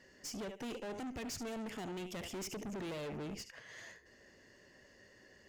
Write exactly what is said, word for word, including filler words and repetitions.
Γιατί όταν παίρνεις μια μηχανή και αρχίζεις και τη δουλεύεις,